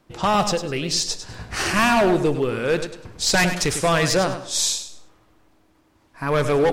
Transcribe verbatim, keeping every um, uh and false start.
part at least, how the Word sanctifies us. However, what